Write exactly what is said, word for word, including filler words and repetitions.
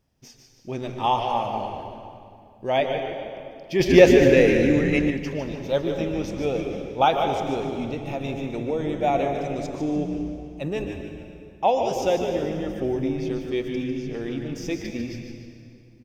with an aha moment, right? Just yesterday, you were in your twenties. Everything was good. Life was good. You didn't have anything to worry about. Everything was cool. And then all of a sudden, you're in your forties or fifties or even sixties,